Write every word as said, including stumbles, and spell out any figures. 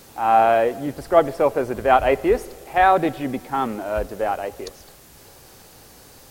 Uh, you've described yourself as a devout atheist. How did you become a devout atheist?